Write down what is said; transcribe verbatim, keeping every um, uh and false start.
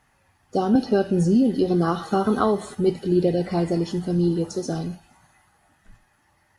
Damit hörten sie und ihre Nachfahren auf, Mitglieder der kaiserlichen Familie zu sein.